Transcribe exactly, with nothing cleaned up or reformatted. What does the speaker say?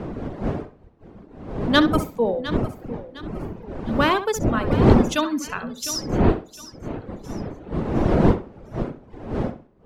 Number four. Number four. Number four. Where was Michael and John's house?